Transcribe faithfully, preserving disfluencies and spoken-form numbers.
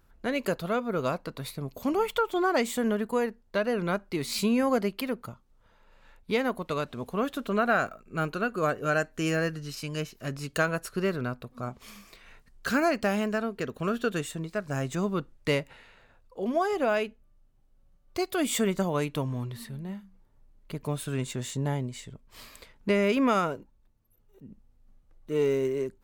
何かトラブルがあったとしても、この人となら一緒に乗り越えられるなっていう信用ができるか。嫌なことがあってもこの人とならなんとなく笑っていられる自信が時間が作れるなとか、かなり大変だろうけどこの人と一緒にいたら大丈夫って思える相手と一緒にいた方がいいと思うんですよね。結婚するにしろしないにしろ。で今、えー、